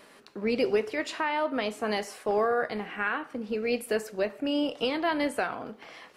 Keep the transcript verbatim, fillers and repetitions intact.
read it with your child. My son is four and a half and he reads this with me and on his own.